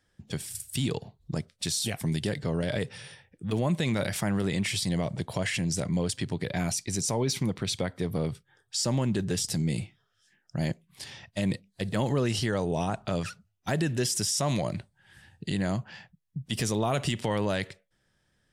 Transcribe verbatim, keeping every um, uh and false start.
to feel like just yeah. from the get go, right? I, the one thing that I find really interesting about the questions that most people get asked is it's always from the perspective of someone did this to me, right? And I don't really hear a lot of, I did this to someone, you know, because a lot of people are like,